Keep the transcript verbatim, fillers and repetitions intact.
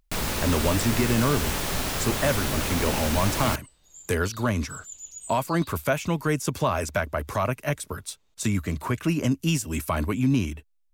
And the ones who get in early so everyone can go home on time. There's Grainger, offering professional-grade supplies backed by product experts so you can quickly and easily find what you need.